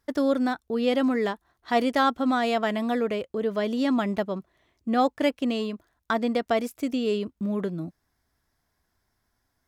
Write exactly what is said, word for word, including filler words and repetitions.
ഇടതൂർന്ന ഉയരമുള്ള ഹരിതാഭമായ വനങ്ങളുടെ ഒരു വലിയ മണ്ഡപം നോക്റെക്കിനെയും അതിന്റെ പരിസ്ഥിതിയെയും മൂടുന്നു.